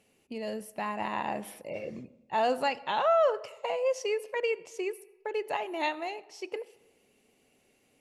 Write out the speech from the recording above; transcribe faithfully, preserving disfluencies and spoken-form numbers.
You know, this badass, and I was like, "Oh, okay, she's pretty she's pretty dynamic. She can